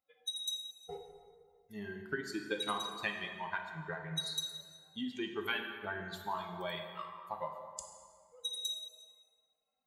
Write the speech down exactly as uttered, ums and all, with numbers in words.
Yeah, increases their chance of taming or hatching dragons. Usually prevent dragons flying away. Fuck off.